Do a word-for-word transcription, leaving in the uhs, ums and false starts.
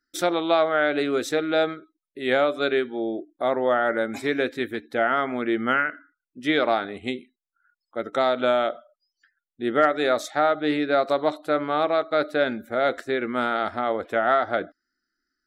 صلى الله عليه وسلم يضرب أروع الأمثلة في التعامل مع جيرانه. قد قال لبعض أصحابه: إذا طبخت مرقة فأكثر ماءها وتعاهد،